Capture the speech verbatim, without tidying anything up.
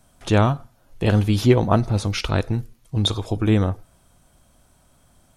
Ja, während wir hier um Anpassung streiten, unsere Probleme.